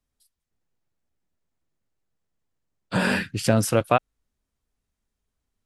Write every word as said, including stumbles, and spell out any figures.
Estamos preparados.